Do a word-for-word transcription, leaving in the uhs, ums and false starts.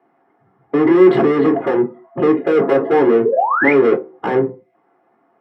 Includes music from Hitler performing "My Way" and